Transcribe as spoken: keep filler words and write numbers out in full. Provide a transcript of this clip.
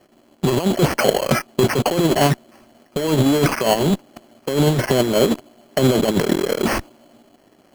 Juventus Core is supporting acts four years strong, Burning Sandnote, and The Wonder Years.